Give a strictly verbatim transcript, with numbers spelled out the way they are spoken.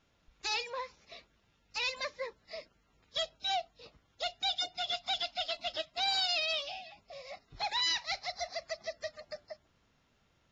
Elmas! Elmasım! Gitti! Gitti, gitti, gitti, gitti, gitti, gitti!